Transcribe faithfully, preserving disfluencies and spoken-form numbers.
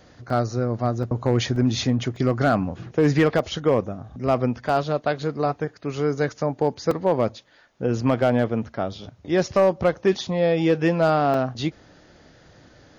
Pokazy o wadze około siedemdziesiąt kilogramów. To jest wielka przygoda dla wędkarzy, a także dla tych, którzy zechcą poobserwować zmagania wędkarzy. Jest to praktycznie jedyna dzika